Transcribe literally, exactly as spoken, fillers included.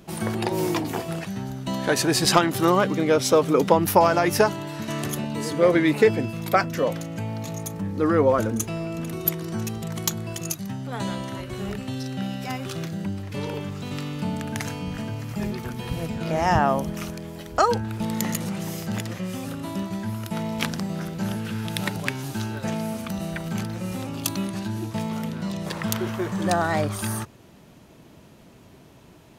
Okay, so this is home for the night. We're going to go have ourselves a little bonfire later. This is where we'll be keeping. Backdrop. The real island. Well done, Coco. There you go. Oh! Nice.